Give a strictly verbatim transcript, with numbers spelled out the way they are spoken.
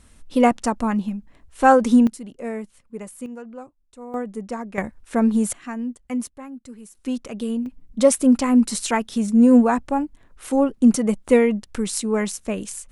He leapt upon him, felled him to the earth with a single blow, tore the dagger from his hand, and sprang to his feet again, just in time to strike his new weapon full into the third pursuer's face.